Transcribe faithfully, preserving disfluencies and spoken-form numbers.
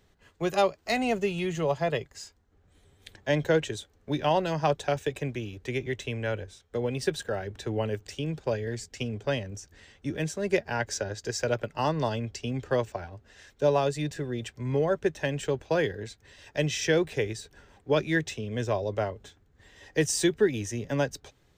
without any of the usual headaches. And coaches, we all know how tough it can be to get your team noticed, but when you subscribe to one of Team Player's team plans, you instantly get access to set up an online team profile that allows you to reach more potential players and showcase what your team is all about. It's super easy and lets